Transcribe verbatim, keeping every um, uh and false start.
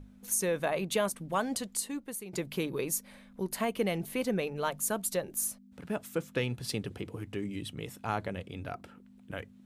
survey, just one to two percent of Kiwis will take an amphetamine-like substance. But about fifteen percent of people who do use meth are going to end up, you know,